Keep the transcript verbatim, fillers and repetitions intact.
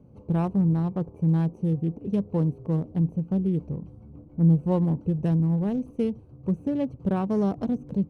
вправу на вакцинацію від японського енцефаліту. У новому Південному Уельсі посилять правила розкриття